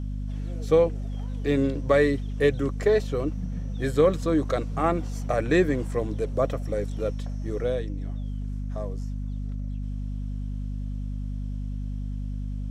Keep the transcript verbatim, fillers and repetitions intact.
So in by education is also you can earn a living from the butterflies that you rear in your house.